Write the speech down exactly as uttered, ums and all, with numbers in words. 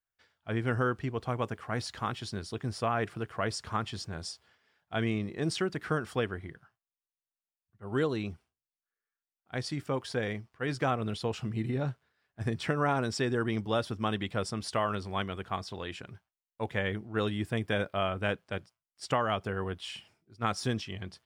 I've even heard people talk about the Christ consciousness. Look inside for the Christ consciousness. I mean, insert the current flavor here. But really, I see folks say, praise God on their social media, and then turn around and say they're being blessed with money because some star in his alignment of the constellation. Okay, really, you think that uh, that that star out there, which is not sentient,